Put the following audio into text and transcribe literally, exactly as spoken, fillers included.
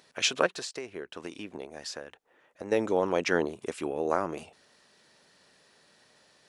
"I should like to stay here till the evening," I said, "and then go on my journey, if you will allow me."